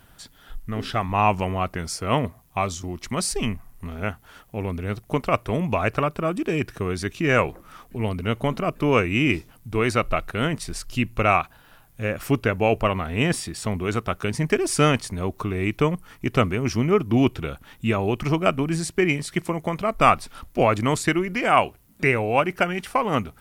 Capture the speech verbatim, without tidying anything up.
não chamavam a atenção, as últimas sim, né? O Londrina contratou um baita lateral direito, que é o Ezequiel. O Londrina contratou aí dois atacantes que para é, futebol paranaense são dois atacantes interessantes, né? O Cleiton e também o Júnior Dutra. E há outros jogadores experientes que foram contratados. Pode não ser o ideal, teoricamente falando,